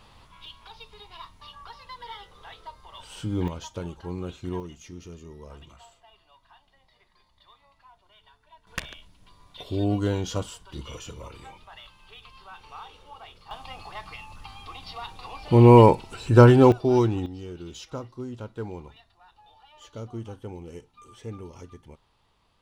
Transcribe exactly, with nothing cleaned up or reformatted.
すぐ真下にこんな広い駐車場があります。高原シャツっていう会社があるよ。この左の方に見える四角い建物、四角い建物へ線路が入っててます。